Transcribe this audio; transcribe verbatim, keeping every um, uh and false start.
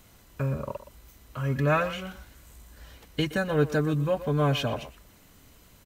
Euh, Réglages. Éteindre le tableau de bord pendant la charge.